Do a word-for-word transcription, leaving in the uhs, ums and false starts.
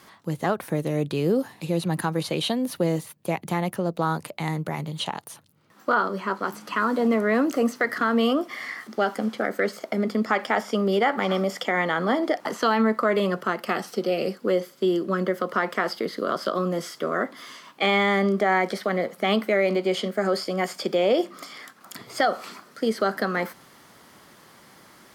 Without further ado, here's my conversations with da- Danica LeBlanc and Brandon Schatz. Well, we have lots of talent in the room. Thanks for coming. Welcome to our first Edmonton Podcasting Meetup. My name is Karen Unland. So I'm recording a podcast today with the wonderful podcasters who also own this store. And I uh, just want to thank Variant Edition for hosting us today. So please welcome my